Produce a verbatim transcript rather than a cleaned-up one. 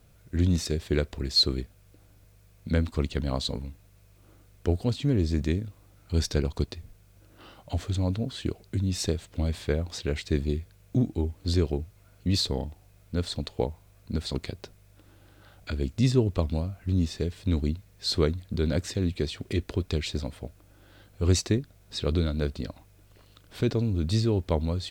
L'UNICEF est là pour les sauver, même quand les caméras s'en vont. Pour continuer à les aider, restez à leur côté, en faisant un don sur unicef.fr slash tv ou au zéro huit cent un neuf cent trois neuf cent quatre. Avec dix euros par mois, l'UNICEF nourrit, soigne, donne accès à l'éducation et protège ses enfants. Rester, c'est leur donner un avenir. Faites un don de dix euros par mois sur